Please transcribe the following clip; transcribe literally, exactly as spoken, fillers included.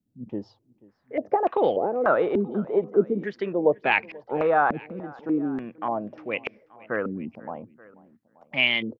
which is it's kind of cool. I don't know. It, it, it, it's interesting to look back. I uh, I started streaming on Twitch fairly recently, and